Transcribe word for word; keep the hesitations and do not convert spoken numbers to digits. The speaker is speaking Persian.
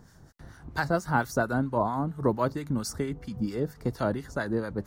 پس از حرف زدن با آن، ربات یک نسخه پی دی اف که تاریخ زده و به